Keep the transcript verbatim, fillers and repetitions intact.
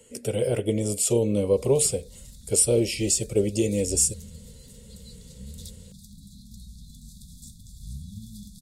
некоторые организационные вопросы, касающиеся проведения заседаний.